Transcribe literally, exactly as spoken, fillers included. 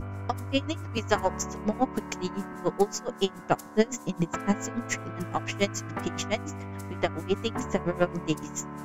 Obtaining results more quickly will also aid doctors in discussing treatment options with patients without waiting several days.